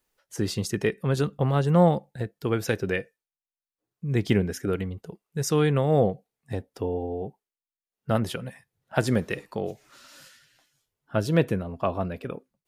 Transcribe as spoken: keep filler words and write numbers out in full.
推進してて、オマージュ、オマージュの、えっと、ウェブサイトでできるんですけど、リミット。で、そういうのを、えっと、なんでしょうね。初めて、こう、初めてなのかわかんないけど、